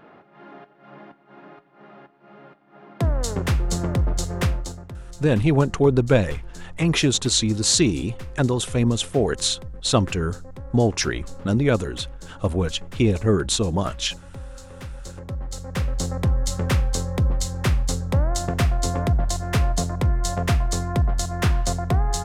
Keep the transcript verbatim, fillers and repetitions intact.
Then he went toward the bay, anxious to see the sea and those famous forts, Sumter, Moultrie, and the others, of which he had heard so much.